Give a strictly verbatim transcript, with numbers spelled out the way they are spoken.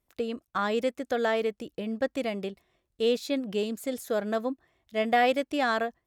team ആയിരത്തിതൊള്ളായിരത്തിഎൺപത്തിരണ്ടിൽ Asian ഗെയിംസിൽ സ്വർണവും രണ്ടായിരത്തിആറ്